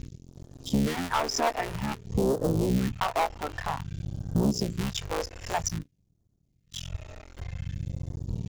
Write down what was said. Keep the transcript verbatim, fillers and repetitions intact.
He ran outside and helped pull a woman out of her car, most of which was flattened.